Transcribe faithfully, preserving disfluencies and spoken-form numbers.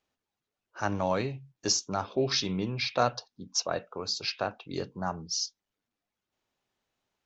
Hanoi ist nach Ho-Chi-Minh-Stadt die zweitgrößte Stadt Vietnams.